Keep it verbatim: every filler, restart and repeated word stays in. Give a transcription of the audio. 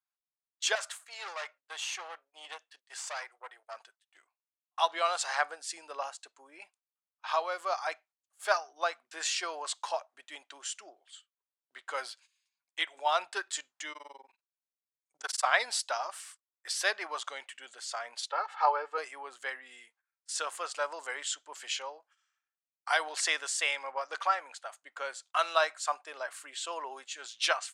just feel like the show needed to decide what it wanted to do. I'll be honest, I haven't seen The Last Tepui. However, I felt like this show was caught between two stools because it wanted to do the science stuff. It said it was going to do the science stuff. However, it was very surface level, very superficial. I will say the same about the climbing stuff because unlike something like Free Solo, which is just